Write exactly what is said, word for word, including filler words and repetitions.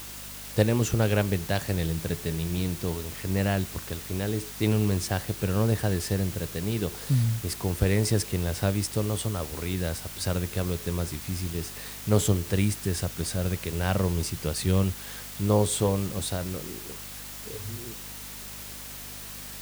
tenemos una gran ventaja en el entretenimiento en general, porque al final esto tiene un mensaje, pero no deja de ser entretenido. Mm. Mis conferencias, quien las ha visto, no son aburridas, a pesar de que hablo de temas difíciles, no son tristes, a pesar de que narro mi situación, no son, o sea, no,